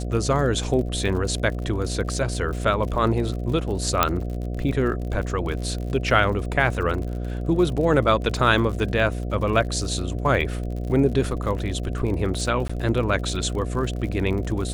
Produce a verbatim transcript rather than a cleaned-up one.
The Tsar's hopes in respect to a successor fell upon his little son, Peter Petrowitz, the child of Catherine, who was born about the time of the death of Alexis's wife, when the difficulties between himself and Alexis were first beginning to